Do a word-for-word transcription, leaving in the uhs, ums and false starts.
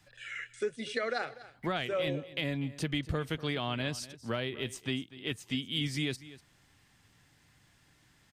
since he showed up. Right, so, and and to be perfectly honest, right, it's the it's the easiest